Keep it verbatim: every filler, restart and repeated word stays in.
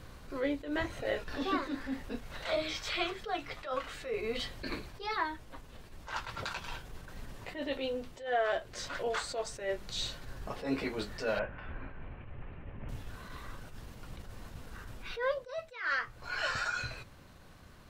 Read the message. Yeah. It tastes like dog food. Yeah. Could have been dirt or sausage. I think it was dirt. Who did that?